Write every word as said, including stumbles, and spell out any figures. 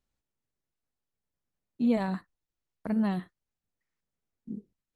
Iya, pernah.